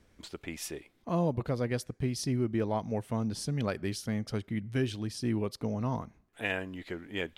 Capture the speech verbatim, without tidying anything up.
It's the P C. Oh, because I guess the P C would be a lot more fun to simulate these things because you could visually see what's going on. And you could, yeah,